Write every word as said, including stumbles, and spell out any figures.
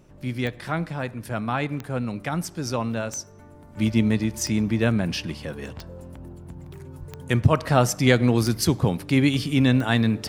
wie wir Krankheiten vermeiden können und ganz besonders, wie die Medizin wieder menschlicher wird. Im Podcast Diagnose Zukunft gebe ich Ihnen einen